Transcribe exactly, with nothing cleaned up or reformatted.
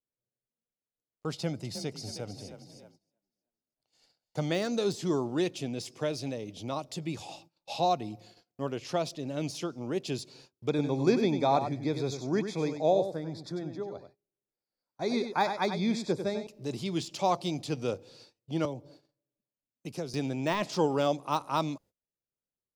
First Timothy six and seventeen. Command those who are rich in this present age not to be haughty, nor to trust in uncertain riches, but in the living God who gives us richly all things to enjoy. I, I, I used to think that he was talking to the, you know, because in the natural realm, I, I'm